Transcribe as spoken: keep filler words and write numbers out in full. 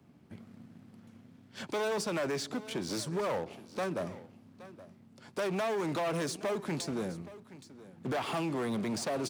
But they also know their scriptures as well, don't they? They know when God has spoken to them about hungering and being satisfied.